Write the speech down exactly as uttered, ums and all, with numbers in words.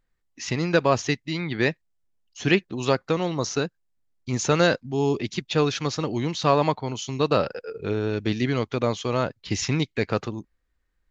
senin de bahsettiğin gibi sürekli uzaktan olması insanı bu ekip çalışmasına uyum sağlama konusunda da e, belli bir noktadan sonra kesinlikle katıl